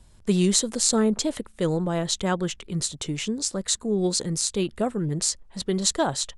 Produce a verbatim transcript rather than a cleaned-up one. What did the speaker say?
The use of the scientific film by established institutions like schools and state governments has been discussed.